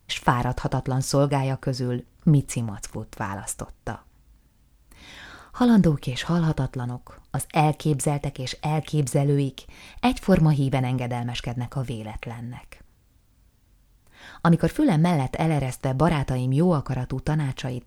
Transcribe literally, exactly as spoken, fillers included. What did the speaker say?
s fáradhatatlan szolgája közül Mici Mackót választotta. Halandók és halhatatlanok, az elképzeltek és elképzelőik egyforma híven engedelmeskednek a véletlennek. Amikor fülem mellett eleresztve barátaim jó akaratú tanácsait